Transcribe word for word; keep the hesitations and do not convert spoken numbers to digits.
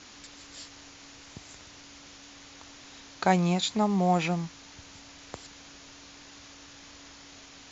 конечно можем